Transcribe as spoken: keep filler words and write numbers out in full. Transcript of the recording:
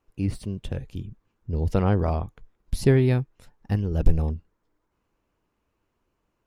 eastern Turkey, northern Iraq, Syria, and Lebanon.